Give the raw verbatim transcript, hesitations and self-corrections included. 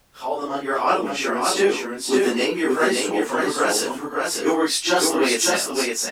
Call them on your auto insurance, too. With the name your friend, name your friend, Progressive. Progressive. It works just the way it sounds.